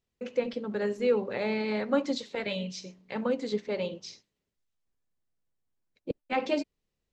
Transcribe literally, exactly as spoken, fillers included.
que tem aqui no Brasil é muito diferente. É muito diferente. E aqui a